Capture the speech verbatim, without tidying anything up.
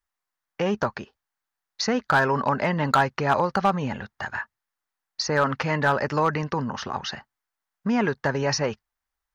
Ei toki. Seikkailun on ennen kaikkea oltava miellyttävä. Se on Kendall et Lordin tunnuslause. Miellyttäviä seikkoja.